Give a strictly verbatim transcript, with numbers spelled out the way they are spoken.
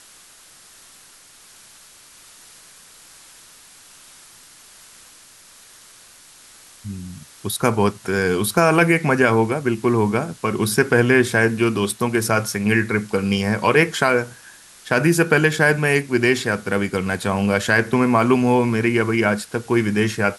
हम्म, उसका बहुत उसका अलग एक मजा होगा, बिल्कुल होगा। पर उससे पहले शायद जो दोस्तों के साथ सिंगल ट्रिप करनी है, और एक शा, शादी से पहले शायद मैं एक विदेश यात्रा भी करना चाहूंगा। शायद तुम्हें मालूम हो, मेरी अभी आज तक कोई विदेश यात्रा